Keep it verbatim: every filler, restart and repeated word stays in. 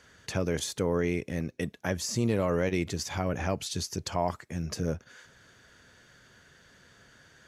tell their story. And it, I've seen it already, just how it helps just to talk and to